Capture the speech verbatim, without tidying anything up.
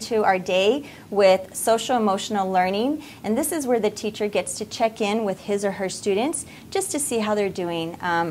to our day with social emotional learning, and this is where the teacher gets to check in with his or her students just to see how they're doing. Um,